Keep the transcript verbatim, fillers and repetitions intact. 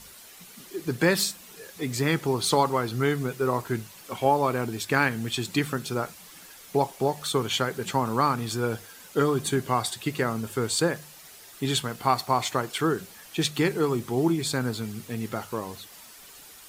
the best example of sideways movement that I could highlight out of this game, which is different to that block-block sort of shape they're trying to run, is the early two pass to Kiko in the first set. He just went pass, pass straight through. Just get early ball to your centres and, and your back rows.